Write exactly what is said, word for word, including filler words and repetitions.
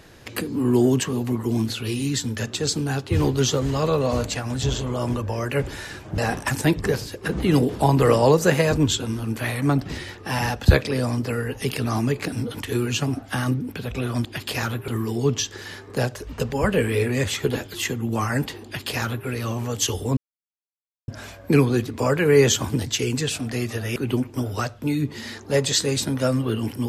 Roads with overgrown trees and ditches and that, you know, there's a lot, a lot of challenges along the border. Uh, I think that, you know, under all of the headings and environment, uh, particularly under economic and, and tourism, and particularly on a category roads, that the border area should should warrant a category of its own. You know, the border area is something that changes from day to day. We don't know what new legislation comes, we don't know